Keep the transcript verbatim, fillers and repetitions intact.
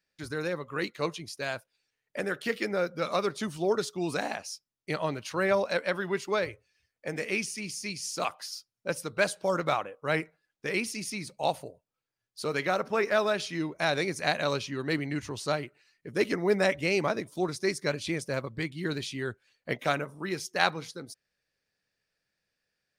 there. They have a great coaching staff, and they're kicking the, the other two Florida schools' ass, you know, on the trail every which way. And the A C C sucks. That's the best part about it, right? The A C C is awful. So they got to play L S U. I think it's at L S U or maybe neutral site. If they can win that game, I think Florida State's got a chance to have a big year this year and kind of reestablish themselves